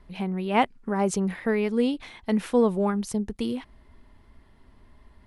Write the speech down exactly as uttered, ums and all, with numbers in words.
Henriette, rising hurriedly and full of warm sympathy.